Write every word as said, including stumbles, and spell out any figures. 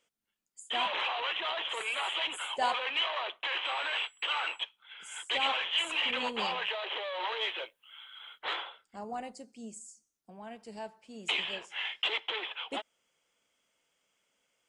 Stop. You apologize for nothing. Stop. Well, then you're a dishonest cunt. Stop because you screaming. Need to apologize for a reason. I wanted to peace. I wanted to have peace because. Keep peace. Be